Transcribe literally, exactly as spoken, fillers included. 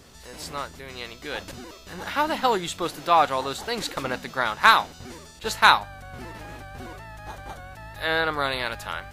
It's not doing you any good. And how the hell are you supposed to dodge all those things coming at the ground? How? Just how? And I'm running out of time.